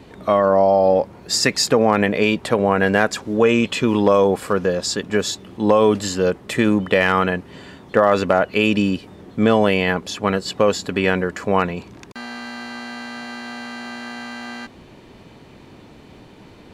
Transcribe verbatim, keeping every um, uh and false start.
are all six to one and eight to one, and that's way too low for this. It just loads the tube down and draws about eighty milliamps when it's supposed to be under twenty.